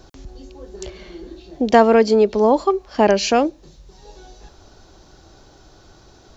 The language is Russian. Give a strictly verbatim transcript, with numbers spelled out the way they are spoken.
да вроде неплохо хорошо